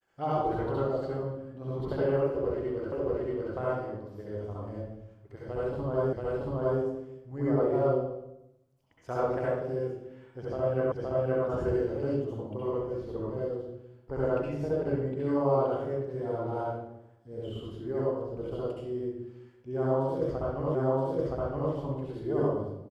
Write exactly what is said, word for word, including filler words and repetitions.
Ah, pues en conservación nos gustaría verte por aquí, por aquí, por aquí, por España, también, porque para eso no hay, para eso no hay muy variado. Sabes que antes estaba ya, estaba ya una serie de eventos, como todos los países europeos, pero aquí se permitió a la gente hablar eh, sus idiomas, por eso aquí, digamos, español, digamos, español son muchos idiomas.